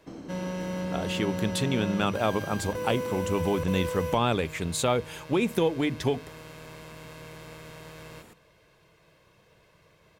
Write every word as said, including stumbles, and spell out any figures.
Uh, she will continue in Mount Albert until April to avoid the need for a by-election. So we thought we'd talk